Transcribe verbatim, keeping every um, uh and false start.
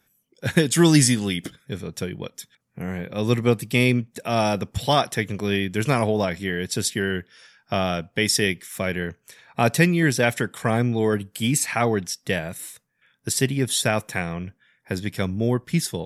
It's real easy to leap, if I'll tell you what. All right, a little bit about the game. Uh, the plot, technically, there's not a whole lot here. It's just your uh, basic fighter. Uh, ten years after crime lord Geese Howard's death, the city of Southtown has become more peaceful.